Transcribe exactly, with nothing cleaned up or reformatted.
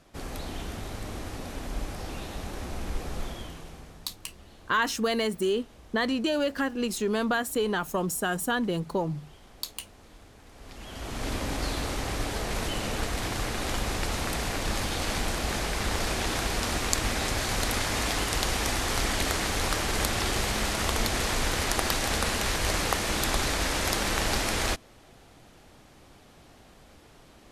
Ash Wednesday na the day wey Catholics remember say na from Sansan dem come.